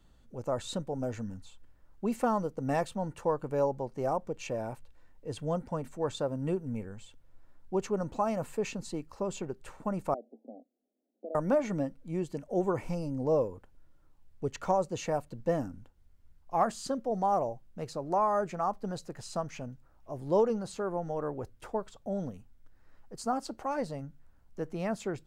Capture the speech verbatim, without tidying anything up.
with our simple measurements. We found that the maximum torque available at the output shaft is one point four seven newton meters, which would imply an efficiency closer to twenty-five percent. But our measurement used an overhanging load, which caused the shaft to bend. Our simple model makes a large and optimistic assumption of loading the servo motor with torques only. It's not surprising that the answer is